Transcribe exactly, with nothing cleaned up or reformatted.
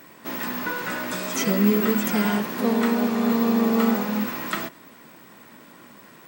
Till you look at for